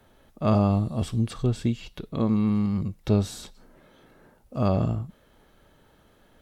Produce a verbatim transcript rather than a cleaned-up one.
äh, aus unserer Sicht, ähm, dass äh,